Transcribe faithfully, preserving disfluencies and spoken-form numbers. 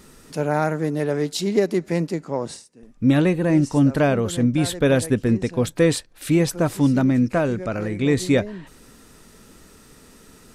Me alegra encontraros en vísperas de Pentecostés, fiesta fundamental para la Iglesia,